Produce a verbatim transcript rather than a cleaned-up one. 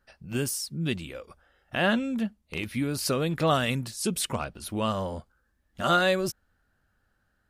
this video. And, if you are so inclined, subscribe as well. I will